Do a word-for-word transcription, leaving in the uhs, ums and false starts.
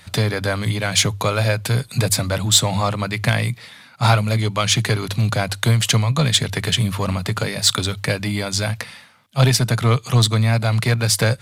terjedelmű írásokkal lehet december huszonharmadikáig. A három legjobban sikerült munkát könyvcsomaggal és értékes informatikai eszközökkel díjazzák. A részletekről Rozgonyi Ádám kérdezte